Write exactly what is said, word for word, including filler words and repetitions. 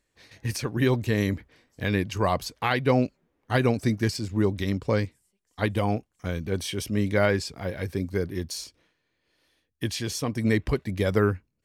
It's a real game, and it drops. I don't I don't think this is real gameplay. I don't. I, that's just me, guys. I, I think that it's it's just something they put together